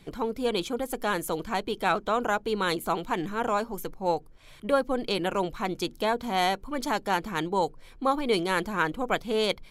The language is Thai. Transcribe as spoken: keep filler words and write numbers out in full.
ท่องเที่ยวในช่วงเทศกาลส่งท้ายปีเก่าต้อนรับปีใหม่สองพันห้าร้อยหกสิบหกโดยพลเอกณรงค์พันธ์จิตแก้วแท้ผู้บัญชาการทหารบกมอบให้หน่วยงานทหารทั่วประเทศ